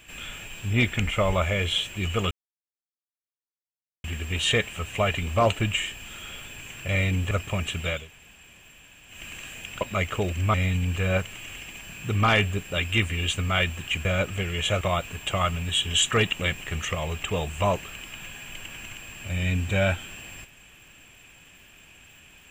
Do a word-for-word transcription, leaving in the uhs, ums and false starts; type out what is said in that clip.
The new controller has the ability to be set for floating voltage and other points about it. What they call mode, and uh, the mode that they give you is the mode that you uh, various other at the time, and this is a street lamp controller, twelve volt, and uh,